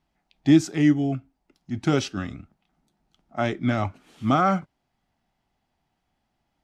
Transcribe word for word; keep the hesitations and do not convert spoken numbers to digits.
disable the touchscreen. All right, now my